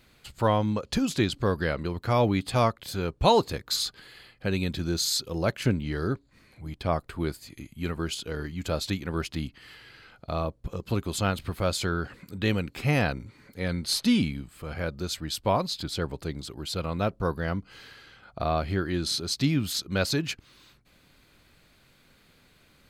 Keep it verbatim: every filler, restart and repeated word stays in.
From Tuesday's program, you'll recall we talked uh, politics heading into this election year. We talked with Univers- or Utah State University uh, p- political science professor Damon Cann. And Steve uh, had this response to several things that were said on that program. Uh, here is Steve's message.